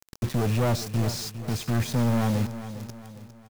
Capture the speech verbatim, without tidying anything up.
to adjust this, this rear center on the